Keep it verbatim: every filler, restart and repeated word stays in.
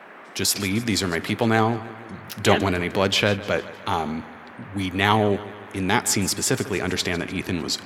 just leave. These are my people now. Don't yeah. want any bloodshed. But um, we now, in that scene specifically, understand that Ethan was